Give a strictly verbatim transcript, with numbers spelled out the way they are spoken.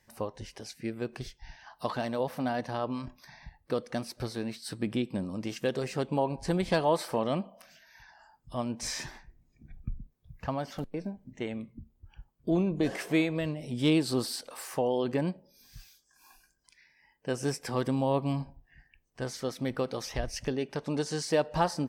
dass wir wirklich auch eine Offenheit haben, Gott ganz persönlich zu begegnen. Und ich werde euch heute Morgen ziemlich herausfordern. Und kann man es schon lesen? Dem unbequemen Jesus folgen. Das ist heute Morgen das, was mir Gott aufs Herz gelegt hat. Und das ist sehr passend